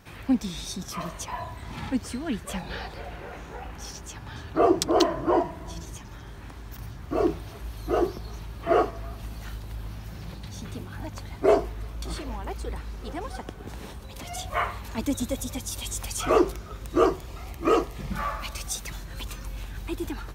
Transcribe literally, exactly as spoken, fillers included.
我的是就里讲，我就里讲嘛，就里讲嘛，就里讲嘛，是的嘛了就了，是嘛了就了，一点没啥，没得急，没得急得急得急得急得急，没得急的嘛，没得，没得的嘛。